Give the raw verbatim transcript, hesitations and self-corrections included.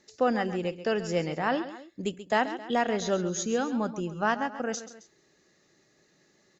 correspon al director general dictar la resolució motivada corresponent.